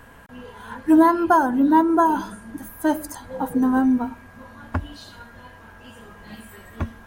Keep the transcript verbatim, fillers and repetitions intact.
Remember, remember, the fifth of November.